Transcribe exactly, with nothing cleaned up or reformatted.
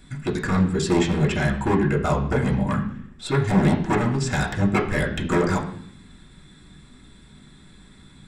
After the conversation which I have quoted about Barrymore, Sir Henry put on his hat and prepared to go out.